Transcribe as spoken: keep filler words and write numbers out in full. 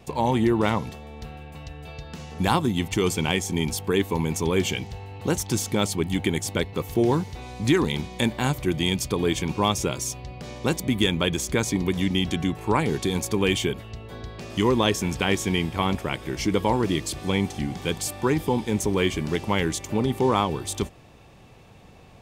all year round. Now that you've chosen Icynene spray foam insulation, let's discuss what you can expect before, during, and after the installation process. Let's begin by discussing what you need to do prior to installation. Your licensed Icynene contractor should have already explained to you that spray foam insulation requires twenty-four hours to